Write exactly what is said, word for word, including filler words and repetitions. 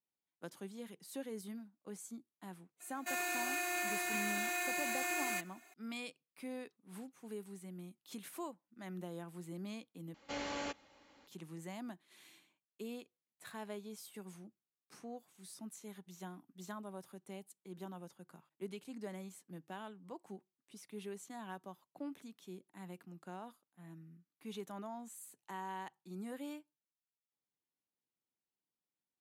Votre vie se résume aussi à vous. C'est important de souligner, ça peut être bateau hein, même, hein, mais que vous pouvez vous aimer, qu'il faut même d'ailleurs vous aimer et ne pas qu'il vous aime, et travailler sur vous pour vous sentir bien, bien dans votre tête et bien dans votre corps. Le déclic d'Anaïs me parle beaucoup, puisque j'ai aussi un rapport compliqué avec mon corps, euh, que j'ai tendance à ignorer,